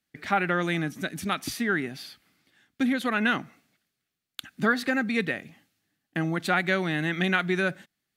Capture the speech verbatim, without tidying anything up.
They cut it early and it's not, it's not serious. But here's what I know. There's going to be a day in which I go in. It may not be the